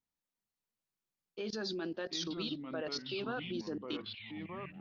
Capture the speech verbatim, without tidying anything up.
És esmentat sovint per Esteve Bizantí.